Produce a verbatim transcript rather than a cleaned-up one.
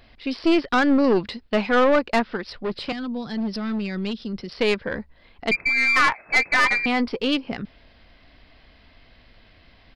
She sees unmoved the heroic efforts which Hannibal and his army are making to save her, and to aid him.